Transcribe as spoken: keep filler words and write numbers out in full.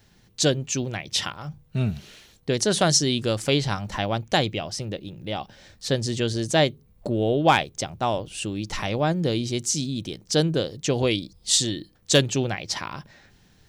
珍珠奶茶。嗯，对，这算是一个非常台湾代表性的饮料，甚至就是在国外讲到属于台湾的一些记忆点，真的就会是珍珠奶茶。